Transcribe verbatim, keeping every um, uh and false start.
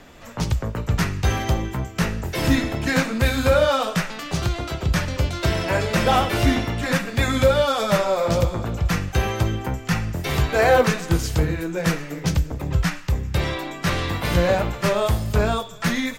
Never felt before.